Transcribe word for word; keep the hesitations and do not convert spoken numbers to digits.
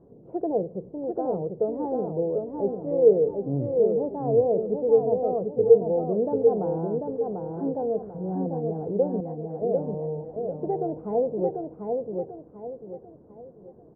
최근에 이렇게 친구가 어떤 한 뭐 S, S 회사에 주식을 사서 지금 뭐 농담 삼아 한강을 가냐 마냐 이런 이야기예요. 휴대전화 다행히도 뭐 다행히도 뭐